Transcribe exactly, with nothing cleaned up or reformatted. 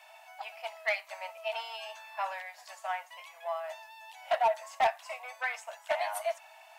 You can create them in any colors, designs that you want. And I just have two new bracelets now. And it's, it's